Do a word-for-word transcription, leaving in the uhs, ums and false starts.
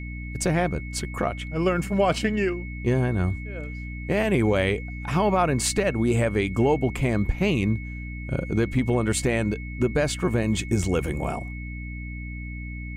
It's a habit. It's a crutch. I learned from watching you. Yeah, I know. Yes. Anyway, how about instead we have a global campaign uh, that people understand the best revenge is living well?